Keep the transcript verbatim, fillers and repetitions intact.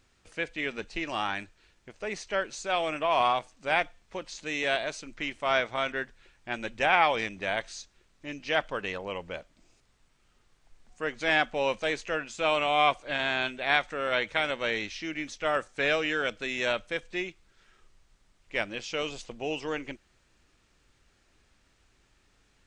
fifty or the T-line, if they start selling it off, that puts the uh, S and P five hundred and the Dow index in jeopardy a little bit. For example, if they started selling off and after a kind of a shooting star failure at the uh, fifty, again, this shows us the bulls were in control.